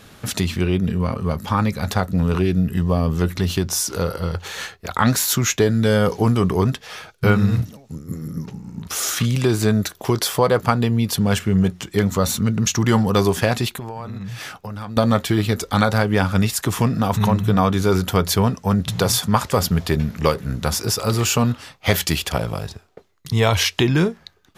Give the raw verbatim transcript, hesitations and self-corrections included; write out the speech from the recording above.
Wir reden über, über Panikattacken, wir reden über wirklich jetzt äh, ja, Angstzustände und, und, und. Mhm. Ähm, viele sind kurz vor der Pandemie zum Beispiel mit irgendwas, mit einem Studium oder so fertig geworden mhm. und haben dann natürlich jetzt anderthalb Jahre nichts gefunden aufgrund mhm. genau dieser Situation. Und mhm. das macht was mit den Leuten. Das ist also schon heftig teilweise. Ja, Stille